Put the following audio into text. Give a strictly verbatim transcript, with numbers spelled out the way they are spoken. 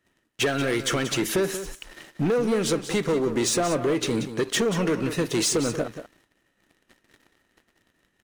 January twenty-fifth, millions of people will be celebrating the two hundred fifty-seventh